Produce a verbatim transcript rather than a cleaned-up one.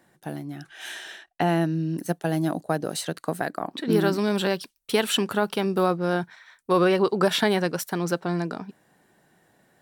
Zapalenia, um, zapalenia układu ośrodkowego. Czyli mm. rozumiem, że jak pierwszym krokiem byłoby, byłoby jakby ugaszenie tego stanu zapalnego.